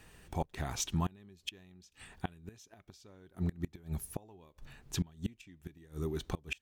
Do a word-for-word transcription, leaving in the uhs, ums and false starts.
podcast. My name is James, and in this episode, I'm going to be doing a follow-up to my YouTube video that was published